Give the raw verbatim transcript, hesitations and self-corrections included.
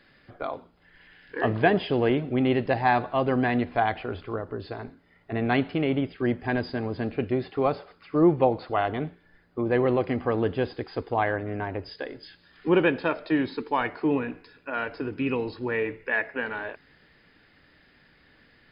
belt. Very Eventually, cool. we needed to have other manufacturers to represent. And in nineteen eighty-three, Penison was introduced to us through Volkswagen, who they were looking for a logistics supplier in the United States. It would have been tough to supply coolant uh, to the Beetles way back then. I